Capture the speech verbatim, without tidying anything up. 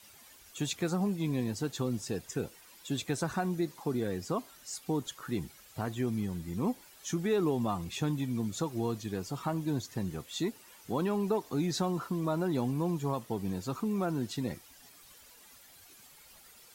주식회사 홍진경에서 전세트, 주식회사 한빛코리아에서 스포츠크림, 다지오 미용비누, 주비의 로망, 현진금속 워즐에서 항균스텐 접시, 원용덕 의성 흑마늘 영농조합법인에서 흑마늘 진액,